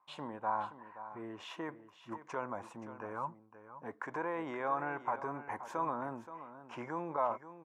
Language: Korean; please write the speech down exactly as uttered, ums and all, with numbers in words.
십니다. 십육 절 말씀인데요. 그들의 예언을 받은 백성은 기근과